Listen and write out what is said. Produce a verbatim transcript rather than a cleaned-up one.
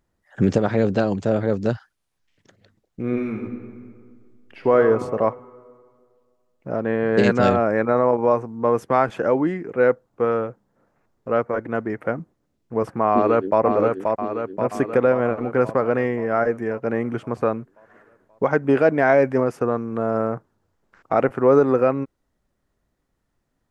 متابع حاجة في ده أو متابع حاجة في ده؟ امم شويه الصراحه. يعني إيه طيب؟ هنا يعني انا ما بس- ما بسمعش قوي راب. آه، راب اجنبي فاهم. بسمع راب مم. عربي. نفس الكلام يعني ممكن اسمع اغاني عادي، اغاني انجلش مثلا. واحد بيغني عادي مثلا. آه، عارف الواد اللي غنى